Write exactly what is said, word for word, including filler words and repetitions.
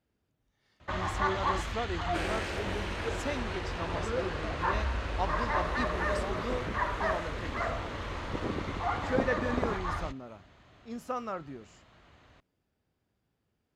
İnsanlar ısrar ediyorlar. Sen geç namaz kıldın diye Abdullah İbn Mesud'u imamete getiriyor. Şöyle dönüyor insanlara. İnsanlar diyor.